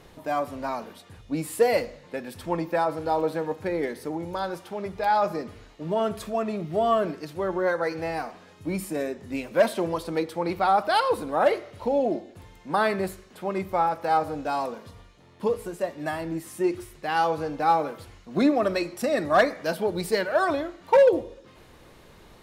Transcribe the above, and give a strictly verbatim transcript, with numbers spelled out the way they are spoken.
thousand dollars. We said that there's twenty thousand dollars in repairs, so we minus twenty thousand. one twenty-one is where we're at right now. We said the investor wants to make twenty-five thousand, right? Cool. Minus twenty-five thousand dollars. Puts us at ninety-six thousand dollars. We want to make ten, right? That's what we said earlier. Cool.